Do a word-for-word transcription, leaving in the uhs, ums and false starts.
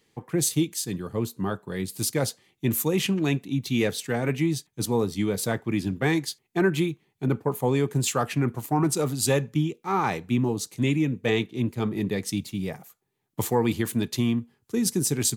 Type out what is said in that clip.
Chris Heeks and your host Mark Rays discuss inflation-linked E T F strategies, as well as U S equities and banks, energy, and the portfolio construction and performance of Z B I, B M O's Canadian Bank Income Index E T F. Before we hear from the team, please consider